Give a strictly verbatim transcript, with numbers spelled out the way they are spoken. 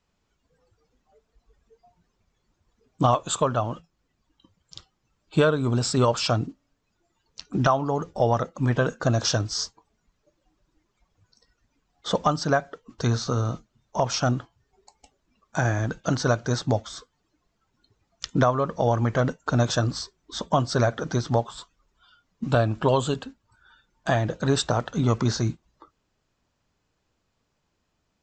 Now scroll down. Here you will see option download our meter connections. So unselect this uh, option and unselect this box. Download our metered connections. So unselect this box, then close it and restart your P C.